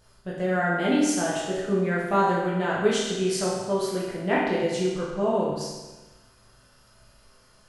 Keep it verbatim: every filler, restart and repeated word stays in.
But there are many such with whom your father would not wish to be so closely connected as you propose.